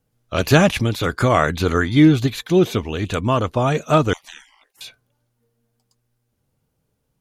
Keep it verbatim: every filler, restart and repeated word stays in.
Attachments are cards that are used exclusively to modify other things.